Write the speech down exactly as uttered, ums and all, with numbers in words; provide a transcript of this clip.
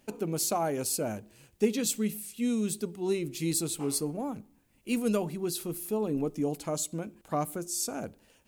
what the Messiah said. They just refused to believe Jesus was the one, even though he was fulfilling what the Old Testament prophets said.